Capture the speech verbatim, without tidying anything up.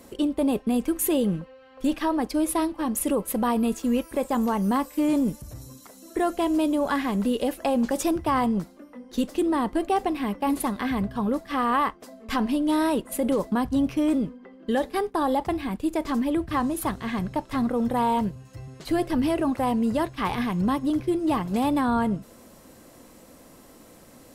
อินเทอร์เน็ตในทุกสิ่งที่เข้ามาช่วยสร้างความสะดวกสบายในชีวิตประจำวันมากขึ้นโปรแกรมเมนูอาหารดี เอฟ เอ็ม ก็เช่นกันคิดขึ้นมาเพื่อแก้ปัญหาการสั่งอาหารของลูกค้าทำให้ง่ายสะดวกมากยิ่งขึ้นลดขั้นตอนและปัญหาที่จะทำให้ลูกค้าไม่สั่งอาหารกับทางโรงแรมช่วยทำให้โรงแรมมียอดขายอาหารมากยิ่งขึ้นอย่างแน่นอน